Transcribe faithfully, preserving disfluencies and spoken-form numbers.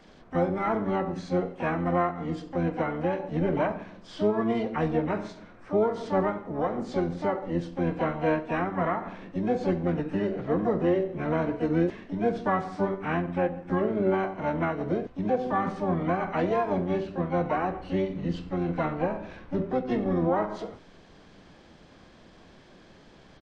பதினாறு mega pixel camera use பண்ணியிருக்காங்க. இதில் Sony INX four seven one sensor use பண்ணியிருக்காங்க. கேமரா இந்த செக்மெண்ட்டுக்கு ரொம்பவே நல்லா இருக்குது. இந்த ஸ்மார்ட் ஃபோன் ஆண்ட்ராய்ட் டுவெல்ல ரன் ஆகுது. இந்த ஸ்மார்ட் ஃபோனில் ஐயாயிரம் எம்ஏஹெச் கொண்ட பேட்டரி யூஸ் பண்ணியிருக்காங்க. முப்பத்தி மூணு வாட்ஸ்